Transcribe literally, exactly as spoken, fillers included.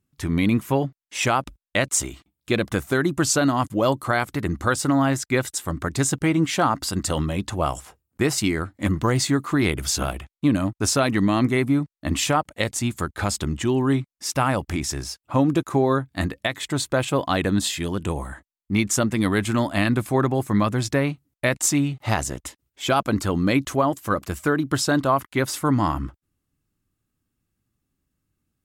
Too meaningful? Shop Etsy. Get up to thirty percent off well-crafted and personalized gifts from participating shops until May twelfth. This year, embrace your creative side. You know, the side your mom gave you. And shop Etsy for custom jewelry, style pieces, home decor, and extra special items she'll adore. Need something original and affordable for Mother's Day? Etsy has it. Shop until May twelfth for up to thirty percent off gifts for mom.